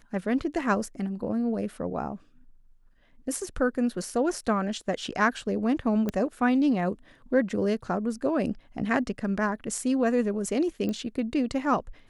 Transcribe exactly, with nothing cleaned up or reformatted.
I've rented the house and I'm going away for a while." Missus Perkins was so astonished that she actually went home without finding out where Julia Cloud was going, and had to come back to see whether there was anything she could do to help,